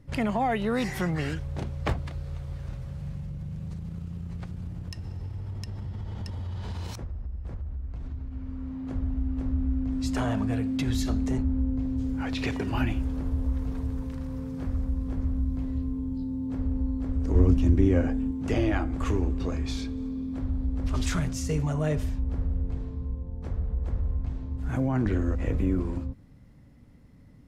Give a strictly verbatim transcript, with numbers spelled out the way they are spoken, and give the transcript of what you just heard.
f***ing hard you're in for me. It's time. I gotta do something. How'd you get the money? The world can be a damn cruel place. I'm trying to save my life. I wonder, have you